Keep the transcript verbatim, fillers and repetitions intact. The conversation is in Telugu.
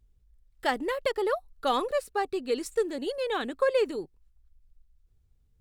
కర్ణాటకలో కాంగ్రెస్ పార్టీ గెలుస్తుందని నేను అనుకోలేదు.